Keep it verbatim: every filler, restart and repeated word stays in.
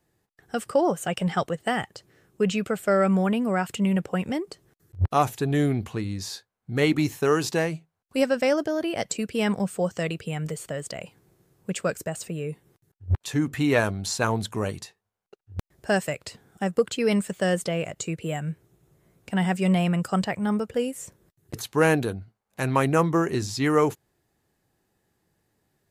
Of course, I can help with that. Would you prefer a morning or afternoon appointment? Afternoon, please. Maybe Thursday? We have availability at two p m or four thirty p m this Thursday. Which works best for you? two p m sounds great. Perfect. I've booked you in for Thursday at two p m Can I have your name and contact number, please? It's Brandon, and my number is zero